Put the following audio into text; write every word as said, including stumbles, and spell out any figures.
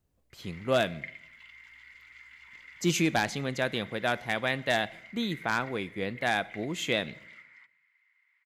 评论。继续把新闻焦点回到台湾的立法委员的补选。